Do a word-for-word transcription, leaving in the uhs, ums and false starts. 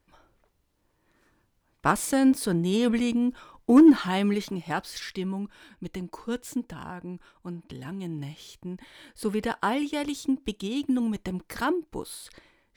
Passend zur nebligen, unheimlichen Herbststimmung mit den kurzen Tagen und langen Nächten sowie der alljährlichen Begegnung mit dem Krampus